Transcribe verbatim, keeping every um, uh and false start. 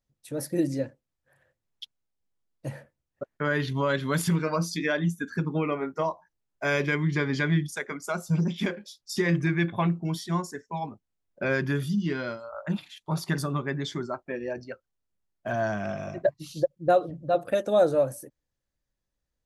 Tu vois ce que je veux dire? Ouais, je vois, je vois, c'est vraiment surréaliste et très drôle en même temps. Euh, j'avoue que j'avais jamais vu ça comme ça. C'est vrai que si elles devaient prendre conscience et forme euh, de vie, euh, je pense qu'elles en auraient des choses à faire et à dire. Euh, D'a- d'a- D'après toi, genre,